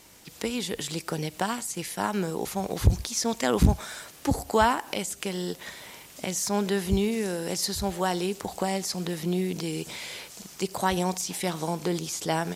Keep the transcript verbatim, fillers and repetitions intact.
Je ne les connais pas, ces femmes. Au fond, au fond qui sont-elles? Au fond, pourquoi est-ce qu'elles elles sont devenues, euh, elles se sont voilées? Pourquoi elles sont devenues des, des croyantes si ferventes de l'islam?